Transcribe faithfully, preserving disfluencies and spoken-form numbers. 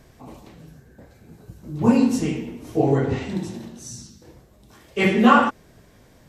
waiting for repentance. If not